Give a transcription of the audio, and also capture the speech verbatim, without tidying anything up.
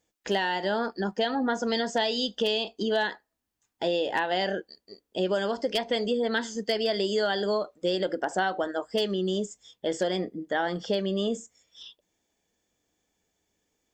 Claro, nos quedamos más o menos ahí que iba eh, a ver, eh, bueno, vos te quedaste en diez de mayo, yo te había leído algo de lo que pasaba cuando Géminis, el sol entraba en Géminis.